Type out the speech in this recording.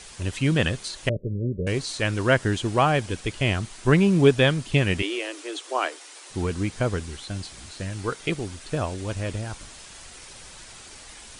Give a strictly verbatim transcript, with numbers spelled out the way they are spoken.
In a few minutes, Captain Rebrace and the wreckers arrived at the camp, bringing with them Kennedy and his wife, who had recovered their senses and were able to tell what had happened.